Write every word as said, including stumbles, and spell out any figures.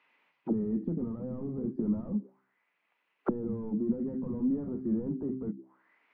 De hecho, que no lo habíamos mencionado, pero vino aquí a Colombia residente y fue